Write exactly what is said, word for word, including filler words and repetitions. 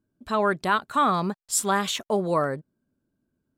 power dot com slash awards.